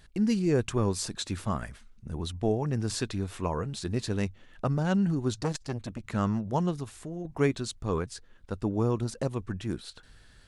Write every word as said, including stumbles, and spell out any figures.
In the year twelve sixty-five, there was born in the city of Florence, in Italy, a man who was destined to become one of the four greatest poets that the world has ever produced.